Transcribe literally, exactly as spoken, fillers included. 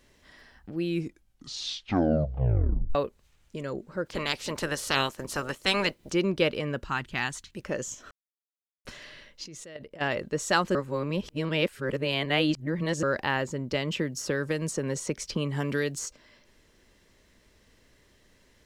We about, you know, her connection to the South. And so the thing that didn't get in the podcast, because she said uh, the South of Vomi, you may refer to the Anais as indentured servants in the sixteen hundreds.